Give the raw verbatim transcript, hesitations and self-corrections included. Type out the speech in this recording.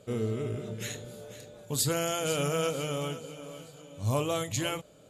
حسین حالا که